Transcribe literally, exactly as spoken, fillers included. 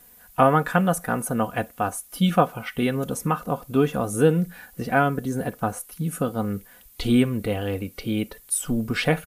Aber man kann das Ganze noch etwas tiefer verstehen und es macht auch durchaus Sinn, sich einmal mit diesen etwas tieferen Themen der Realität zu beschäftigen.